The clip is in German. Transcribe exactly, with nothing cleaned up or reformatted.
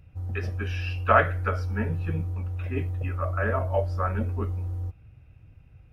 Es besteigt das Männchen und klebt ihre Eier auf seinen Rücken.